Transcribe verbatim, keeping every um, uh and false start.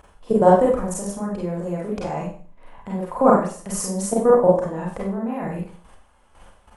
He loved the princess more dearly every day, and of course, as soon as they were old enough, they were married.